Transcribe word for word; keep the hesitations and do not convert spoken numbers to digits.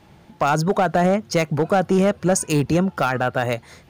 Passbook आता है, cheque book आती है, प्लस एटीएम कार्ड आता है।